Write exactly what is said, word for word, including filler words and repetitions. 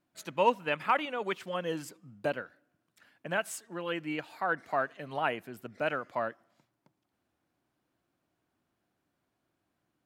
to both of them, how do you know which one is better? And that's really the hard part in life, is the better part.